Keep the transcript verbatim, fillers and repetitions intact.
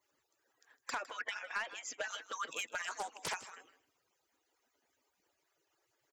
Carbonara is well known in my hometown.